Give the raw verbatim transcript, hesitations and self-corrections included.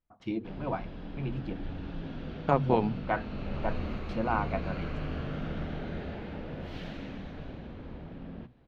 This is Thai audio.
เชฟไม่ไหวไม่มีที่เก็บครับผมกันกันเชื้อรากันอะไร